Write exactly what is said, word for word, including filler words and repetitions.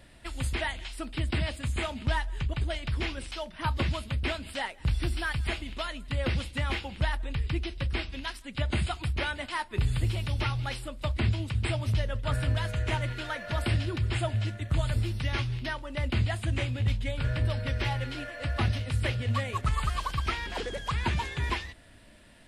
It was fat, some kids dancing, some rap, but play it cool and scope how the ones with guns act. Cause not everybody there was down for rapping. You get the clip and knocks together, something's bound to happen. They can't go out like some fucking fools, so instead of busting raps, now they feel like busting you. So if you caught a beat down, now and then, that's the name of the game. And don't get mad at me if I didn't say your name.